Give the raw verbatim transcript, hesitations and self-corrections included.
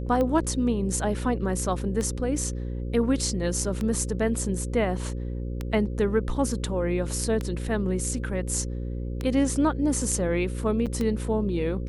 By what means I find myself in this place, a witness of Mister Benson's death, and the repository of certain family secrets, it is not necessary for me to inform you